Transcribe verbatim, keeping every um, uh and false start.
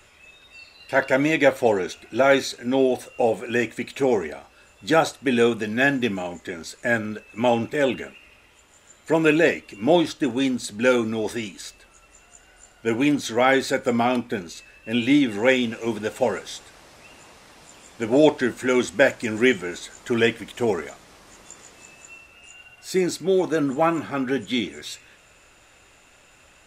Kakamega Forest lies north of Lake Victoria, just below the Nandi Mountains and Mount Elgin. From the lake, moist winds blow northeast. The winds rise at the mountains and leave rain over the forest. The water flows back in rivers to Lake Victoria. Since more than one hundred years,